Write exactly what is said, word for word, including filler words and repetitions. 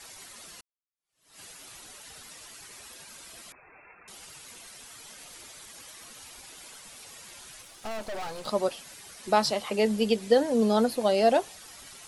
اه طبعا، يا خبر، بعشق الحاجات دي جدا من وانا صغيرة.